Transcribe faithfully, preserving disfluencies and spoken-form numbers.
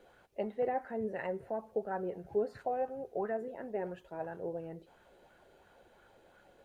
Entweder können Sie einem vorprogrammierten Kurs folgen oder sich an Wärmestrahlern orientieren.